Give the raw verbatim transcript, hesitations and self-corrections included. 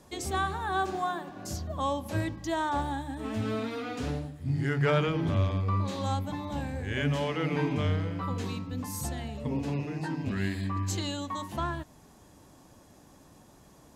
somewhat overdone. You gotta love, love and learn in order to learn. We've been saying, till the fire.